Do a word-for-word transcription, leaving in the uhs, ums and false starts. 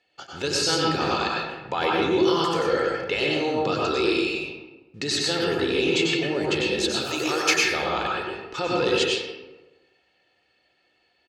The Sun God, by new author Daniel Buckley. Discover the ancient origins of the Archer God, published